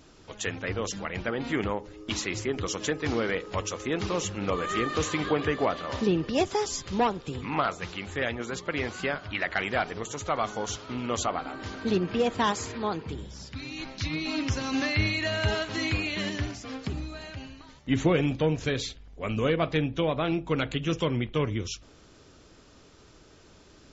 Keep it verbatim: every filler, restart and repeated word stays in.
ochenta y dos cuarenta veintiuno y seiscientos ochenta y nueve ochocientos novecientos cincuenta y cuatro. Limpiezas Monti. Más de quince años de experiencia y la calidad de nuestros trabajos nos avalan. Limpiezas Monti. Y fue entonces cuando Eva tentó a Adán con aquellos dormitorios.